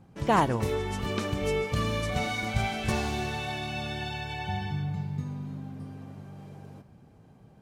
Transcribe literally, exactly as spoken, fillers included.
Caro.